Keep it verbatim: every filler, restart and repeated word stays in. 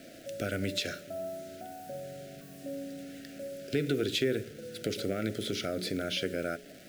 Paramiča. Lep dober večer, spoštovani poslušalci našega radia.